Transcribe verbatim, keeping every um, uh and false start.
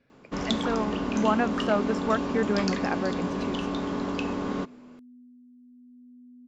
And so one of so this work you're doing with the Everett Institute.